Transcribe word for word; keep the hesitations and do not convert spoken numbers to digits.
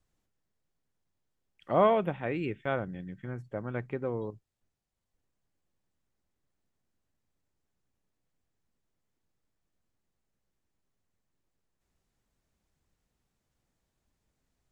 اه ده حقيقي فعلا، يعني في ناس بتعملها كده و...